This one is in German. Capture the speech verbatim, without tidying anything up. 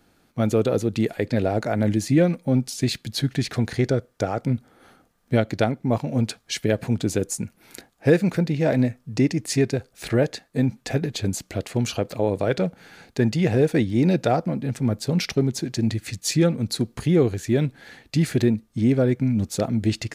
Man sollte also die eigene Lage analysieren und sich bezüglich konkreter Daten ja, Gedanken machen und Schwerpunkte setzen. Helfen könnte hier eine dedizierte Threat Intelligence Plattform, schreibt Auer weiter, denn die helfe, jene Daten- und Informationsströme zu identifizieren und zu priorisieren, die für den jeweiligen Nutzer am wichtigsten